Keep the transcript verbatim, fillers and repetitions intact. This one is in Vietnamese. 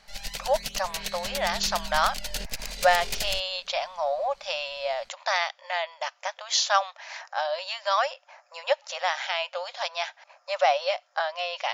hút trong túi lá sông đó. Và khi trẻ ngủ thì chúng ta nên đặt các túi sông ở dưới gối, nhiều nhất chỉ là hai túi thôi nha. Như vậy ngay cả